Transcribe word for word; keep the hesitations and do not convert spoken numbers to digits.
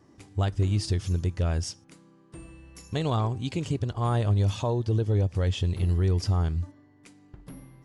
like they're used to from the big guys. Meanwhile, you can keep an eye on your whole delivery operation in real time.